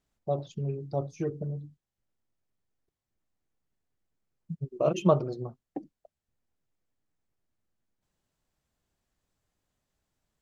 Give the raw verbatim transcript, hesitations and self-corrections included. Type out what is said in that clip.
Tartışma, tartışma yok. Yani. Barışmadınız mı?